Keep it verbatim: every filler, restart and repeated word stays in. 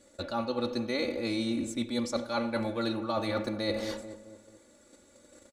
കാന്തപുരത്തിൻ്റെ ഈ C P M സർക്കാരിൻ്റെ മുകളിലുള്ള അദ്ദേഹത്തിൻ്റെ